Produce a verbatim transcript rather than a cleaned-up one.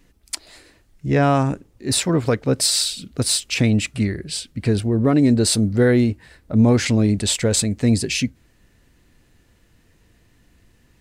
Yeah, it's sort of like let's let's change gears because we're running into some very emotionally distressing things that she